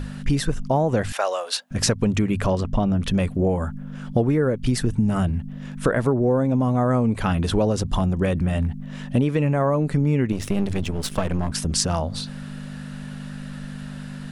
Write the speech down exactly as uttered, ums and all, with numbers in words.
peace with all their fellows, except when duty calls upon them to make war, while we are at peace with none, forever warring among our own kind as well as upon the red men, and even in our own communities the individuals fight amongst themselves.